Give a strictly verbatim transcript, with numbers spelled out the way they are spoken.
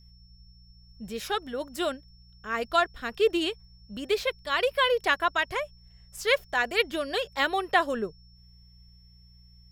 যেসব লোকজন আয়কর ফাঁকি দিয়ে বিদেশে কাঁড়ি কাঁড়ি টাকা পাঠায়, স্রেফ তাদের জন্যই এমনটা হল!